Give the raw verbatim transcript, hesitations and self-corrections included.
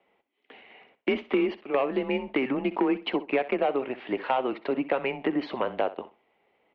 Este es probablemente el único hecho que ha quedado reflejado históricamente de su mandato.